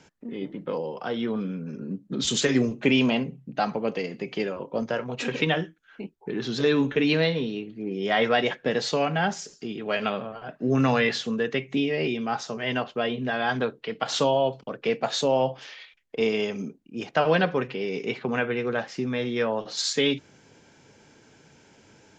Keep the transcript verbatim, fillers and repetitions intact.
Y, tipo, hay un... sucede un crimen, tampoco te, te quiero contar mucho el final, sí. Pero sucede un crimen y, y hay varias personas y bueno, uno es un detective y más o menos va indagando qué pasó, por qué pasó. Eh, y está buena porque es como una película así medio seria